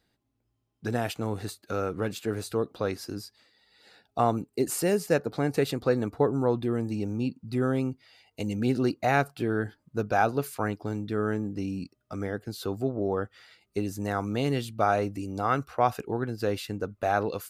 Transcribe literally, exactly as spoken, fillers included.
the National uh, Register of Historic Places. Um, it says that the plantation played an important role during the imme- during and immediately after the Battle of Franklin during the American Civil War. It is now managed by the nonprofit organization, the Battle of